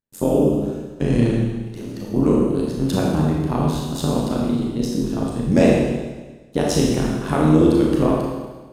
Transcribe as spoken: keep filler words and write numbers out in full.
får øh, det, det ruller ud. Nu tager vi bare en lille pause, og så optager vi næste uges afsnit. Men jeg tænker, har du noget, du vil plukke